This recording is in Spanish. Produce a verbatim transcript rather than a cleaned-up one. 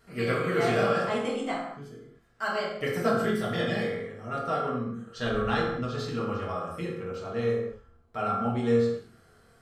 Que tengo curiosidad, ¿eh? Hay telita. Sí, sí. A ver. Que este está en Switch también, ¿eh? Ahora está con... O sea, el Unite, no sé si lo hemos llegado a decir, pero sale para móviles